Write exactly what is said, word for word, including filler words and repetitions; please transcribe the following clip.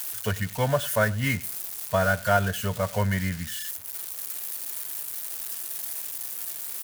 «Φτωχικό μας φαγί», παρακάλεσε ο Κακομοιρίδης.